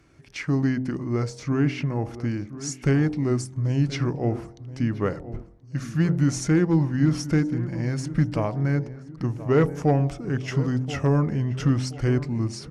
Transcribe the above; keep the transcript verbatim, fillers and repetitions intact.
actually the illustration of the stateless nature of the web. If we disable viewState in A S P dot net, the web forms actually turn into stateless